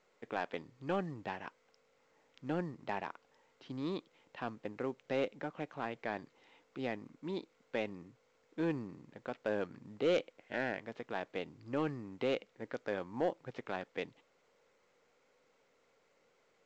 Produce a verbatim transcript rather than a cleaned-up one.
จะกลายเป็นนอนดาระนอนดาระทีนี้ทำเป็นรูปเตะก็คล้ายๆกันเปลี่ยนมิเป็นอึนแล้วก็เติมเดะอ่าก็จะกลายเป็นนอนเดะแล้วก็เติมโมก็จะกลายเป็น